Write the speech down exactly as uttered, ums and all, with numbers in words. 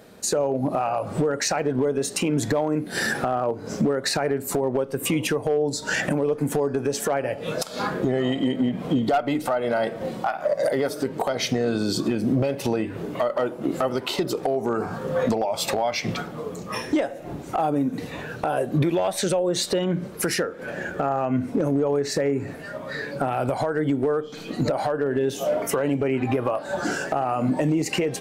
So uh, we're excited where this team's going. Uh, we're excited for what the future holds, and we're looking forward to this Friday. You know, you, you, you got beat Friday night. I, I guess the question is, is mentally, are, are, are the kids over the loss to Washington? Yeah. I mean, uh, do losses always sting? For sure. Um, you know, we always say uh, the harder you work, the harder it is for anybody to give up. Um, and these kids